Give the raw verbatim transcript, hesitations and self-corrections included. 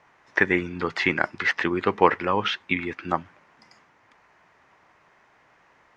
Norte de Indochina, distribuido por Laos y Vietnam.